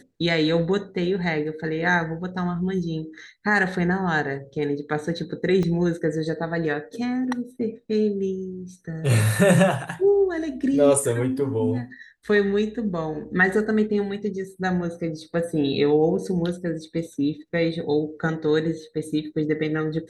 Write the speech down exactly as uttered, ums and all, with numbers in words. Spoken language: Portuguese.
E aí eu botei o reggae, eu falei, ah, vou botar um Armandinho. Cara, foi na hora, Kennedy, passou tipo três músicas, eu já tava ali, ó, quero ser feliz, tá? Uh, alegria, Nossa, muito harmonia. bom. Foi muito bom. Mas eu também tenho muito disso da música, de, tipo assim, eu ouço músicas específicas ou cantores específicos, dependendo de